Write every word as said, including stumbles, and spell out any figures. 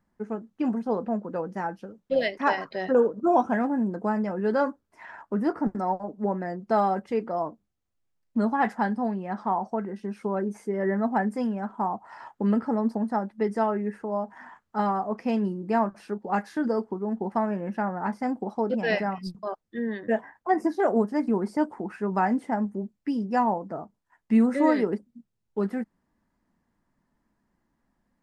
就是说并不是所有的痛苦都有价值。对对对，对，我很认可你的观点。我觉得，我觉得可能我们的这个文化传统也好，或者是说一些人文环境也好，我们可能从小就被教育说，呃，OK，你一定要吃苦啊，吃得苦中苦，方为人上人啊，先苦后甜这样子。嗯，对。但其实我觉得有一些苦是完全不必要的，比如说有，我就。